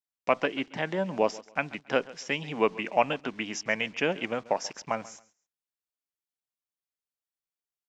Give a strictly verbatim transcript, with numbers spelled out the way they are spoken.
But the Italian was undeterred, saying he would be honored to be his manager even for six months.